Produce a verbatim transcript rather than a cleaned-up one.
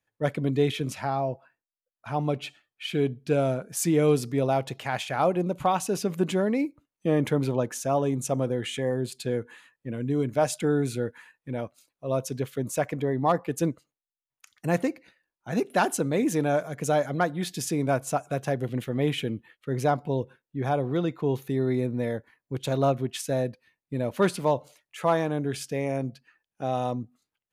recommendations. How how much should uh, C E Os be allowed to cash out in the process of the journey, you know, in terms of like selling some of their shares to, you know, new investors, or, you know, lots of different secondary markets. And and I think I think that's amazing, because uh, I'm not used to seeing that that type of information. For example, you had a really cool theory in there, which I loved, which said, you know, first of all, try and understand um,